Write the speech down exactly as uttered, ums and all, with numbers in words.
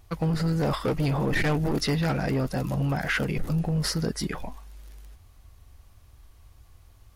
该公司在合并后宣布接下来要在孟买设立分公司的计划。